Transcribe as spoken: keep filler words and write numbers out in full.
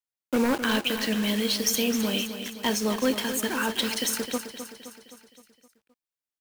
Remote objects are managed the same way as locally tested objects to simplify